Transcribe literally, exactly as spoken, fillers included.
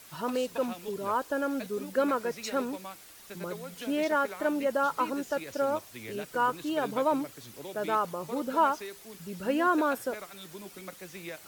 अहमेकं पुरातनं दुर्गम् अगच्छम्। मध्ये रात्रं यदा अहं तत्र एकाकी अभवम् तदा बहुधा बिभयामास।